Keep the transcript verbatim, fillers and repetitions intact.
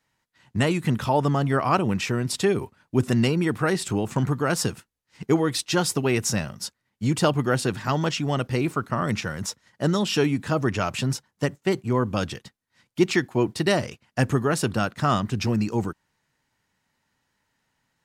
Now you can call them on your auto insurance too with the Name Your Price tool from Progressive. It works just the way it sounds. You tell Progressive how much you want to pay for car insurance, and they'll show you coverage options that fit your budget. Get your quote today at Progressive dot com to join the over...